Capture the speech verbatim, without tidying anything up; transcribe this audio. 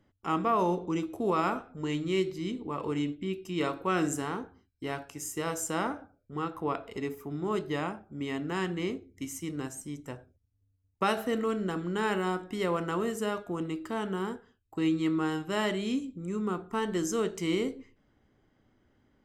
ambao ulikuwa mwenyeji wa Olimpiki ya kwanza ya kisiasa mwaka wa elfu moja mia nane tisini na sita. Parthenon na mnara pia wanaweza kuonekana kwenye mandhari nyuma pande zote